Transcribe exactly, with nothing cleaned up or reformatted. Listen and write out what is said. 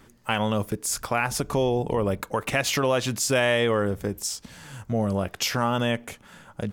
I don't know if it's classical or like orchestral, I should say, or if it's more electronic. I